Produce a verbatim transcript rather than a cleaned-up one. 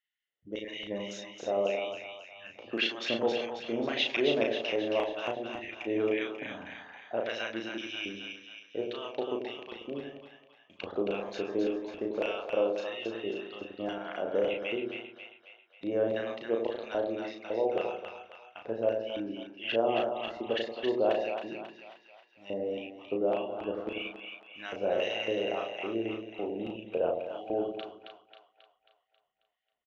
Bem região central aí. Aqui costuma ser um pouquinho mais frio, né, do que a Europa, né, creio eu. Apesar de que eu tô há pouco tempo aqui, né, em Portugal, não sei se eu contei pra pra vocês, eu tô aqui há dez meses e eu ainda não tive a oportunidade de visitar o Algarve. Apesar de já conheci bastante lugares aqui, eh, em Portugal, já fui em Nazaré, Aveiro, Coimbra, Porto.